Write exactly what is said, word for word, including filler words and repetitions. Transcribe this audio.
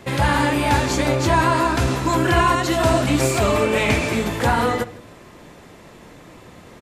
L'aria c'è già un raggio di sole più caldo.